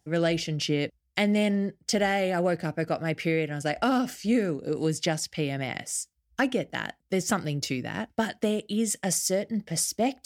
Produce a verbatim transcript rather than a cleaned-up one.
relationship. And then today I woke up, I got my period and I was like, oh, phew, it was just P M S. I get that. There's something to that. But there is a certain perspective